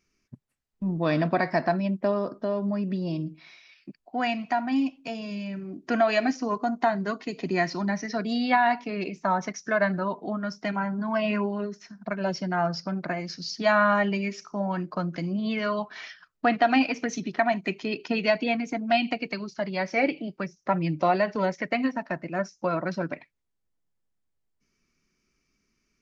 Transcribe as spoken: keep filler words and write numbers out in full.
Bueno, por acá también todo, todo muy bien. Cuéntame, em, tu novia me estuvo contando que querías una asesoría, que estabas explorando unos temas nuevos relacionados con redes sociales, con contenido. Cuéntame específicamente qué, qué idea tienes en mente, qué te gustaría hacer y pues también todas las dudas que tengas acá te las puedo resolver.